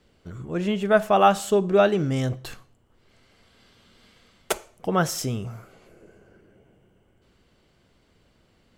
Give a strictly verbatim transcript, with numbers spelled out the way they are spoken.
Hoje a gente vai falar sobre o alimento. Como assim?